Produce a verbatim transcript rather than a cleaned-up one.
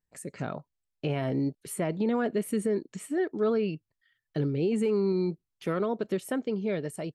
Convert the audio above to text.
Mexico and said, you know what, this isn't, this isn't really an amazing journal, but there's something here, this idea